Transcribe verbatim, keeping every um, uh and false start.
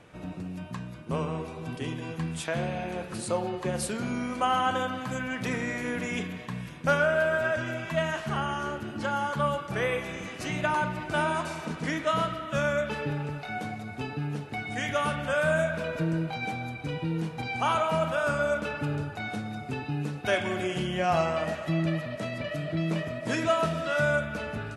넘기는 책 속에 수많은 글들이 A의 한 자도 베이질 않나. 그건 늘 그건 늘 바로 늘 때문이야. 그건 늘